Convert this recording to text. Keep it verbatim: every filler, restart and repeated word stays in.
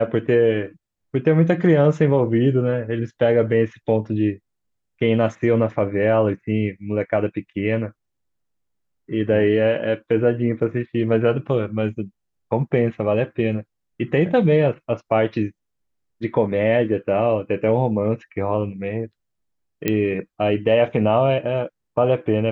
É por ter, por ter muita criança envolvida, né? Eles pegam bem esse ponto de quem nasceu na favela, assim, molecada pequena. E daí é, é pesadinho pra assistir, mas é, pô, mas compensa, vale a pena. E tem também as, as partes de comédia e tal, tem até um romance que rola no meio. E a ideia final é, é- vale a pena,